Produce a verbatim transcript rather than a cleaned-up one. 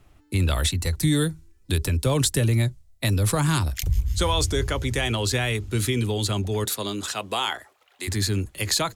In de architectuur, de tentoonstellingen en de verhalen. Zoals de kapitein al zei, bevinden we ons aan boord van een gabaar. Dit is een exact